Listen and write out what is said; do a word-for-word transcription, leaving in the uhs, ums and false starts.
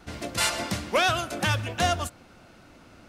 Well, have you ever